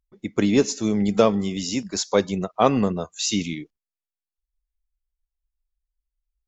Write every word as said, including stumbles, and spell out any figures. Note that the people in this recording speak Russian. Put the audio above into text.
И приветствуем недавний визит господина Аннана в Сирию.